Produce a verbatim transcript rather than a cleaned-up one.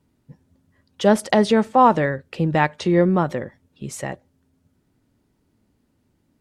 "Just as your father came back to your mother," he said.